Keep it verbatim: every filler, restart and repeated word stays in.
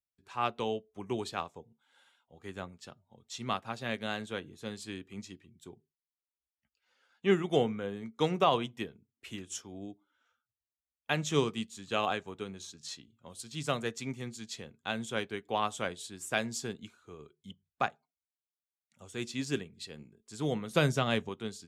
他都不落下风，我可以这样讲哦，起码他现在跟安帅也算是平起平坐。因为如果我们公道一点，撇除安切洛蒂执教埃弗顿的时期哦，实际上在今天之前，安帅对瓜帅是三胜一和一败哦，所以其实是领先的。只是我们算上埃弗顿时